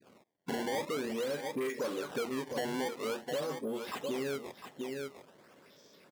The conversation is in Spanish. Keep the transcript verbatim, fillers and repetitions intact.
No te diría que cuando estés buscando esta, busques